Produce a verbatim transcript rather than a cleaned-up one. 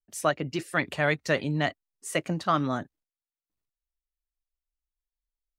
it's like a different character in that second timeline.